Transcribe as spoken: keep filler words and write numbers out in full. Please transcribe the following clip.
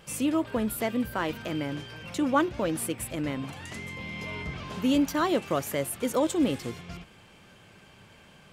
zero point seven five millimeters to one point six millimeters. The entire process is automated.